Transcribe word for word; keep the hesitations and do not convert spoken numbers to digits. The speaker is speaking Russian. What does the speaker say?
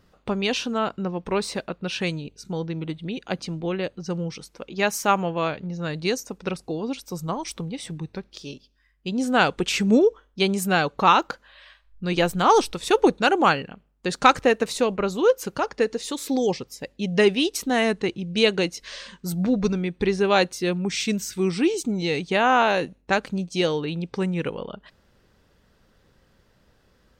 помешана на вопросе отношений с молодыми людьми, а тем более замужества. Я с самого, не знаю, детства, подросткового возраста знала, что мне все будет окей. Я не знаю почему, я не знаю как, но я знала, что все будет нормально. То есть как-то это все образуется, как-то это все сложится. И давить на это, и бегать с бубнами, призывать мужчин в свою жизнь я так не делала и не планировала.